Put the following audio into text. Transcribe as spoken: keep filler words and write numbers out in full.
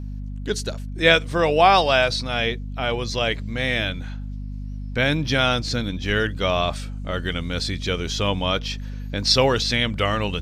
Good stuff. Yeah, for a while last night, I was like, man, Ben Johnson and Jared Goff are going to miss each other so much, and so are Sam Darnold and